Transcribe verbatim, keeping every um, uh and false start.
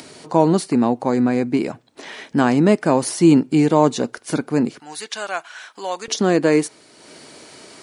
okolnostima u kojima je bio. Naime, kao sin i rođak crkvenih muzičara, logično je da je